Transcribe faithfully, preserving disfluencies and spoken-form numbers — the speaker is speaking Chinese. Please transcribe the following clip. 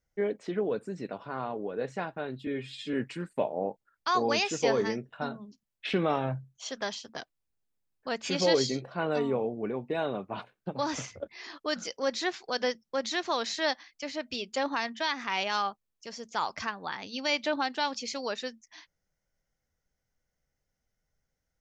其实其实我自己的话，我的下饭剧是《知否》，哦，我也我《知否》已喜欢，经看，嗯，是吗？是的，是的，我《知否》我已其实是，经看了有嗯。五六遍了吧？哇塞，我知我知我的我知否是就是比《甄嬛传》还要就是早看完，因为《甄嬛传》其实我是